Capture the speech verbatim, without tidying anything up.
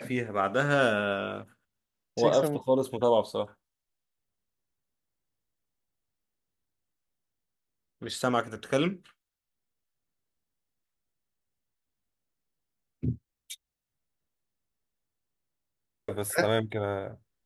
فيها بعدها. وقفت سيكس. خالص متابعة بصراحة. مش سامعك انت بتتكلم. بس تمام كده.